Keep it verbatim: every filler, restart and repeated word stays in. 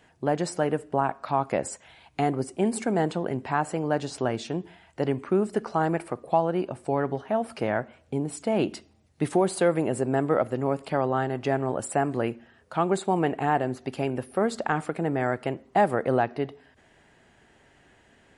Legislative Black Caucus and was instrumental in passing legislation that improved the climate for quality, affordable health care in the state. Before serving as a member of the North Carolina General Assembly, Congresswoman Adams became the first African American ever elected